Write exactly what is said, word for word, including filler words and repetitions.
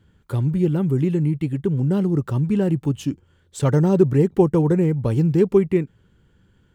கம்பியெல்லாம் வெளில நீட்டிகிட்டு முன்னால ஒரு கம்பி லாரி போச்சு, சடனா அது பிரேக் போட்ட உடனே பயந்தே போயிட்டேன்.